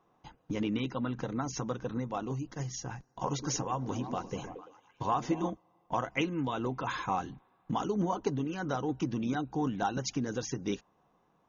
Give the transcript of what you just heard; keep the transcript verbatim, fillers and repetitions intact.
यानी नेक अमल करना सब्र करने वालों ही का हिस्सा है और उसका सवाब वही पाते हैं। गाफिलों और इल्म वालों का हाल। मालूम हुआ कि दुनियादारों की दुनिया को लालच की नजर से देख